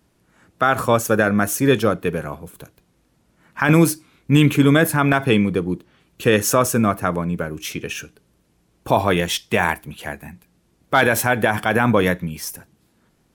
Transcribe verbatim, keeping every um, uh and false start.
برخاست و در مسیر جاده به راه افتاد. هنوز نیم کیلومتر هم نپیموده بود که احساس ناتوانی بر او چیره شد. پاهایش درد می‌کردند. بعد از هر ده قدم باید می‌ایستاد.